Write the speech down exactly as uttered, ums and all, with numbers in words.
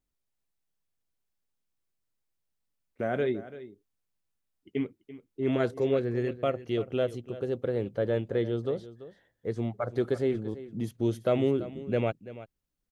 Claro, y, y, y más como ese es el partido clásico que se presenta ya entre ellos dos, es un partido que se disgu- disputa mu- demasiado.